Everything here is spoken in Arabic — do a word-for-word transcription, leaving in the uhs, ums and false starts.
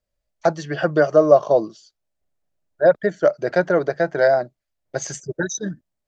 ما حدش بيحب يحضر لها خالص. هي بتفرق دكاترة ودكاترة يعني. بس السكاشن